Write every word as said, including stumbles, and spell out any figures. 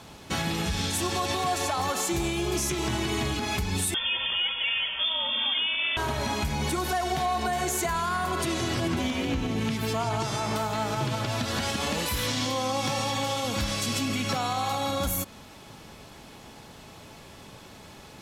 数过多少星星，就在我们相聚的地方。告诉我，轻轻地告诉